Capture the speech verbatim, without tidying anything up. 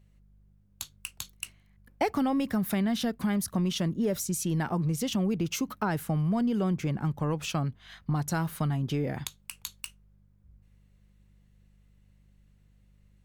Economic and Financial Crimes Commission E F C C na organization with the chook eye for money laundering and corruption matter for Nigeria.